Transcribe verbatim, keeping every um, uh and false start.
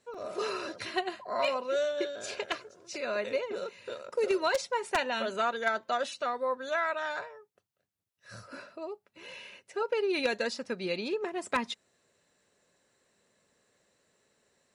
آره چه جالب. کدوماش مثلا؟ بذار یادداشتامو بیارم. خب تو بری یادداشتتو بیاری، من از بچه